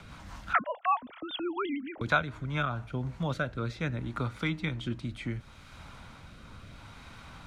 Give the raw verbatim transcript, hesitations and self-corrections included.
为加利福尼亚州莫塞德县的一个非建制地区。